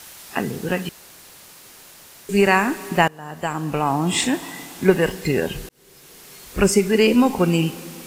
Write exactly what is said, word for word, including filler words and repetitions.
Allegro di seguirà dalla Dame Blanche l'ouverture. Proseguiremo con il